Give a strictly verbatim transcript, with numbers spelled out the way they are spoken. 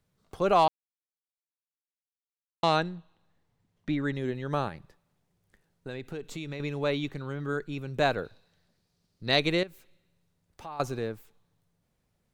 Put on, be renewed in your mind. Let me put it to you maybe in a way you can remember even better. Negative, positive,